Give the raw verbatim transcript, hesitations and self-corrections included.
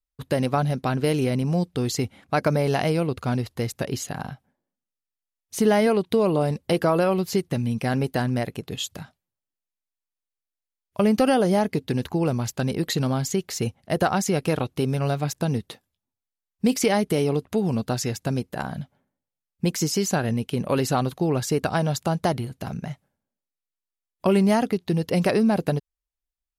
Suhteeni vanhempaan veljeeni muuttuisi, vaikka meillä ei ollutkaan yhteistä isää. Sillä ei ollut tuolloin, eikä ole ollut sittemminkään mitään merkitystä. Olin todella järkyttynyt kuulemastani yksinomaan siksi, että asia kerrottiin minulle vasta nyt. Miksi äiti ei ollut puhunut asiasta mitään? Miksi sisarenikin oli saanut kuulla siitä ainoastaan tädiltämme? Olin järkyttynyt enkä ymmärtänyt,